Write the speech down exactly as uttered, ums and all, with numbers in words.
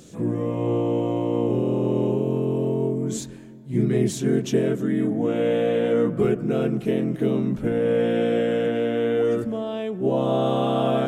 grows. You may search everywhere, but none can compare with my wild